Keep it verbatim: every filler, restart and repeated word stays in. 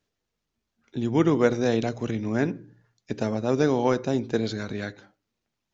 Liburu berdea irakurri nuen, eta badaude gogoeta interesgarriak.